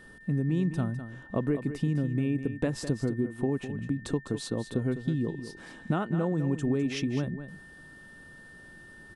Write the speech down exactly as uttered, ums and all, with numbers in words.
In the meantime, Abricotina made the best of her good fortune and betook herself to her heels, not knowing which way she went.